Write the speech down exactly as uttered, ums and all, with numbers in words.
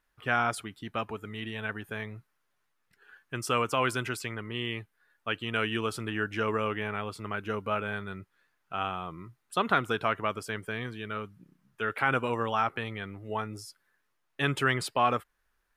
podcasts, we keep up with the media and everything. And so it's always interesting to me, like, you know, you listen to your Joe Rogan, I listen to my Joe Budden, and um, sometimes they talk about the same things, you know, they're kind of overlapping, and one's entering Spotify